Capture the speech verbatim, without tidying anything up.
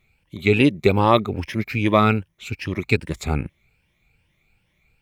ییٚلہِ دٮ۪ماغ وٕچھنہٕ چھُ یِوان سُہ چھُ رُکِتھ گژھان۔